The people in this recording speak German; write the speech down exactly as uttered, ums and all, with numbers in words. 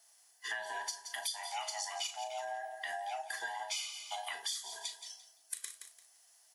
Herbert absolvierte sein Studium in Greenwich und Oxford.